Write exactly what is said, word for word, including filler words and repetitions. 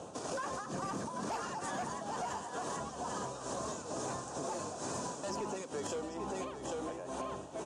Guys can take a picture of me. Take a picture of me.